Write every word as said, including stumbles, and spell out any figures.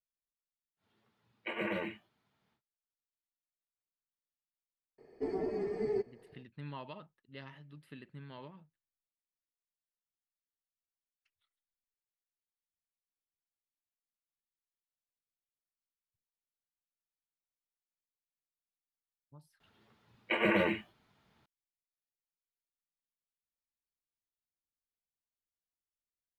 بت- في الاتنين مع بعض، ليها حدود في الاتنين مع بعض. مصر.